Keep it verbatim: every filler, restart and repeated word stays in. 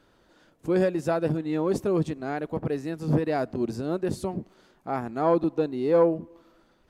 Foi realizada a reunião extraordinária com a presença dos vereadores Anderson, Arnaldo, Daniel,